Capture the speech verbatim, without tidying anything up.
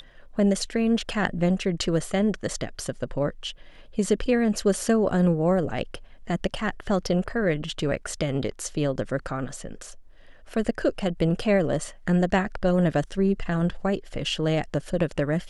When the strange cat ventured to ascend the steps of the porch, his appearance was so unwarlike that the cat felt encouraged to extend its field of reconnaissance. For the cook had been careless, and the backbone of a three-pound whitefish lay at the foot of the refuse